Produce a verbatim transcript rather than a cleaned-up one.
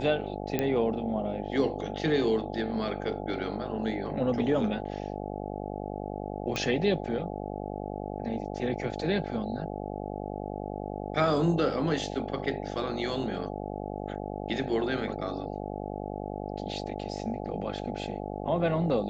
Güzel tire yoğurdum var ayrıca. Yok, tire yoğurt diye bir marka görüyorum ben, onu yiyorum. Onu Çok biliyorum güzel. ben. O şey de yapıyor. Neydi? Tire köfte de yapıyor onlar. Ha onu da, ama işte paketli falan iyi olmuyor. Gidip orada yemek lazım. İşte kesinlikle o başka bir şey. Ama ben onu da alıyorum.